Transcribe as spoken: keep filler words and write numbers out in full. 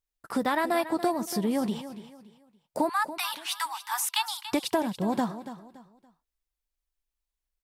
くだらないことをするより、困っている人を助けに行ってきたらどうだ。